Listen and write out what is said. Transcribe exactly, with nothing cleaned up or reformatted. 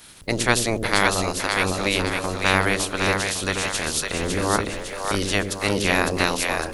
Interesting parallels have been gleaned from various religious literatures in Europe, Egypt, India, and elsewhere.